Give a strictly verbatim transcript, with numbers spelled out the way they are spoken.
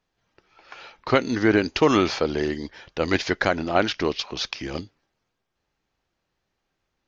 Könnten wir den Tunnel verlegen, damit wir keinen Einsturz riskieren?